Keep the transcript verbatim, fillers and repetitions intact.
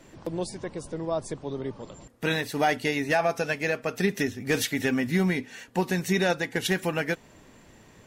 Односите ке стануваат се подобри и подобри. Пренесувајќи изјавата на ГДП трите, грчките медиуми потенцираат дека шефот на